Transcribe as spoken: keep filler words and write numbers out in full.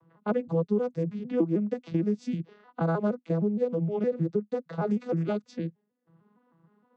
আমি গত রাতে ভিডিও গেমটা খেলেছি আর আমার কেমন যেন মনের ভেতরটা খালি খালি লাগছে।